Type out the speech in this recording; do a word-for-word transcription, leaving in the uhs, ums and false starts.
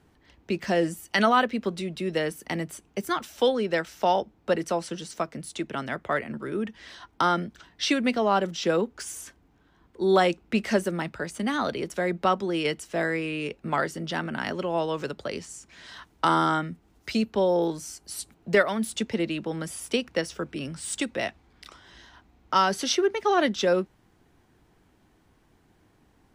because, and a lot of people do do this, and it's it's not fully their fault, but it's also just fucking stupid on their part and rude. Um, she would make a lot of jokes, like, because of my personality. It's very bubbly. It's very Mars and Gemini, a little all over the place. Um, people's, their own stupidity will mistake this for being stupid. Uh, so she would make a lot of jokes.